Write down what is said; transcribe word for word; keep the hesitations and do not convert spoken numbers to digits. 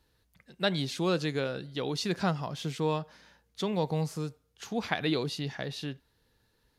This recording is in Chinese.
那你说的这个游戏的看好是说中国公司出海的游戏，还是